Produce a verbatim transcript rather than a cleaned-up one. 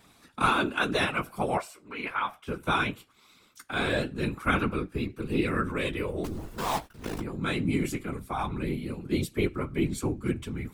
And, and then, of course, we have to thank uh, the incredible people here at Radio Rock, you know, my musical family. You know, these people have been so good to me